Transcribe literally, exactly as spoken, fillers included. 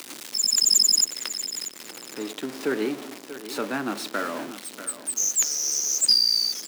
Page two thirty, Savannah Sparrow.